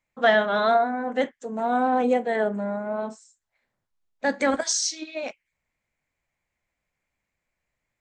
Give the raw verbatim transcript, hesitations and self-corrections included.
そうだよな。ベッドな。嫌だよな。だって私、